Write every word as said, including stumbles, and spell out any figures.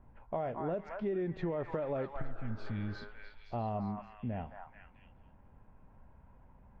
All right, All right let's, let's get into our Fretlight preferences um, now.